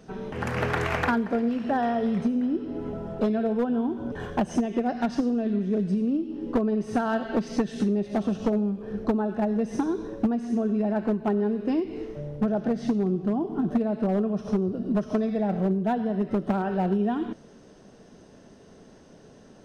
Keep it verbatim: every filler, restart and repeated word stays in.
Antoñita i Jimmy, enhorabuena. Així que ha sigut una il·lusió, Jimmy, començar aquests primers passos com, com a alcaldessa. Mai se m'olvidarà acompanyant-te. Vos aprecio un montó. A tu i a la tua dona vos, vos conec de la rondalla de tota la vida.